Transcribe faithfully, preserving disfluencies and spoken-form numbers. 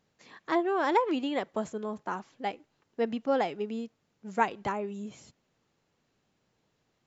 I don't know I like reading like personal stuff like when people like maybe write diaries